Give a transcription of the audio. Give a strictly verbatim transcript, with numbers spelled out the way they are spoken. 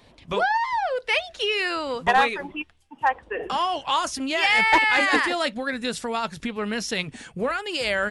But, Woo! Thank you. And I'm from Houston, Texas. Oh, awesome. Yeah. yeah. I, I feel like we're going to do this for a while because people are missing. We're on the air.